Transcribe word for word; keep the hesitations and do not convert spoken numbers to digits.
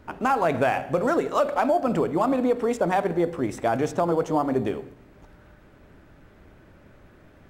Not like that, but really, look, I'm open to it. You want me to be a priest? I'm happy to be a priest. God, just tell me what you want me to do.